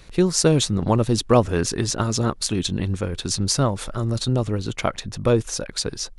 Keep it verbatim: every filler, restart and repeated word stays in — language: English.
Feels certain that one of his brothers is as absolute an invert as himself, and that another is attracted to both sexes.